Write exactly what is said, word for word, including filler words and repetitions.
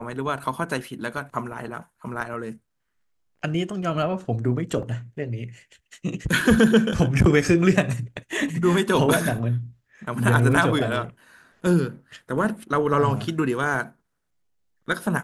ไหมหรือว่าเขาเข้าใจผิดแล้วก็ทำลายเราทำลายเราเลย อันนี้ต้องยอมรับว่าผมดูไม่จบนะเรื่องนี้ผมดูไปครึ่งเรื่อง ดูไม่ จบ เพราะว่าหนังมัน หนังมันอาจจะยังดูไม่น่าเบื่อแล้วจบอันนี้เออแต่ว่าเราเราลองคิดดูอ่าดิว่าลักษณะ